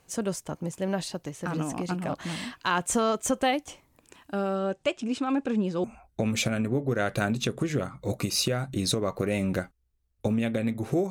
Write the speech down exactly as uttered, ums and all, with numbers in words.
co dostat, myslím na šaty, se ano, vždycky říkal. Ano, ano. A co, co teď? Uh, teď, když máme první zou. Omushana nibwo guratandike kujwa okisya izoba kurenga. Omuyaga niguhu